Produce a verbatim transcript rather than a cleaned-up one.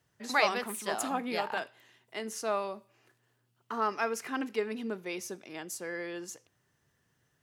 I just right, felt uncomfortable still, talking yeah. about that. And so um, I was kind of giving him evasive answers.